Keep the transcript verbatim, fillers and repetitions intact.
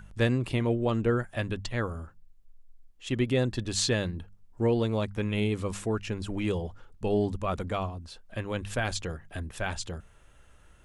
Then came a wonder and a terror. She began to descend, rolling like the nave of Fortune's wheel, bowled by the gods, and went faster and faster.